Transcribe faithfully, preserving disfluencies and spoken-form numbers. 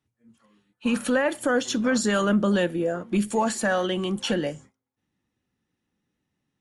He fled first to Brazil and Bolivia before settling in Chile.